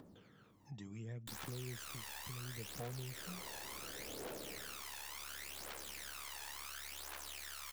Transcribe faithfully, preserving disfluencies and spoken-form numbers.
Do we have the players to play the formation?